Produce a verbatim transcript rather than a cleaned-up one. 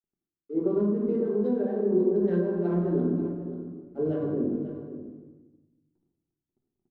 এই কথা থেকে এটা বোঝা যায় যে মধ্যে ধ্যানের কারণে না, আল্লাহর জন্য।